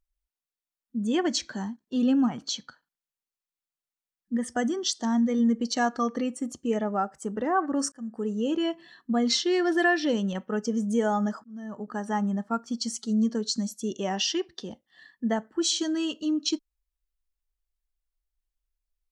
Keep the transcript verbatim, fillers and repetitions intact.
Девочка или мальчик? Господин Штандель напечатал тридцать первого октября в «Русском курьере» большие возражения против сделанных мною указаний на фактические неточности и ошибки, допущенные им читателям.